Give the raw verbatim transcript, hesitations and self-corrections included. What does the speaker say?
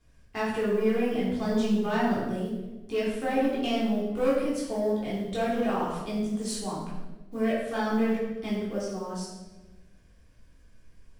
After rearing and plunging violently, the affrighted animal broke its hold and darted off into the swamp, where it floundered and was lost.